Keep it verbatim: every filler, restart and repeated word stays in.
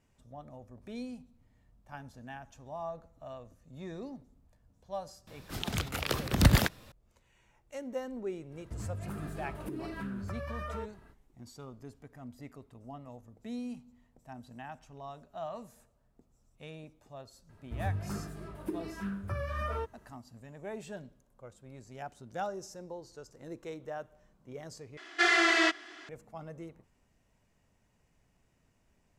It's one over b times the natural log of u plus a constant. And then we need to substitute back in what u is equal to. And so this becomes equal to one over b times the natural log of a plus bx plus a constant of integration. Of course, we use the absolute value symbols just to indicate that the answer here is a negative quantity.